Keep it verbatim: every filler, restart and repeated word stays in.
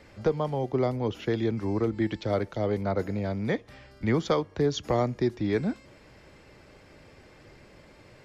අද මම ඔයගොල්ලන්ව Australian rural beauty චාරිකාවෙන් අරගෙන යන්නේ නිව් සවුත් වේල්ස් ප්‍රාන්තයේ තියෙන